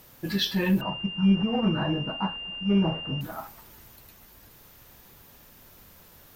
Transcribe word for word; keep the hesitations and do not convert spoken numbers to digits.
Bitte stellen auch die Pensionen eine beachtliche Belastung dar.